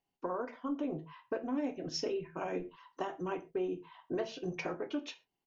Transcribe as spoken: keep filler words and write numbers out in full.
bird hunting, but now I can see how that might be misinterpreted.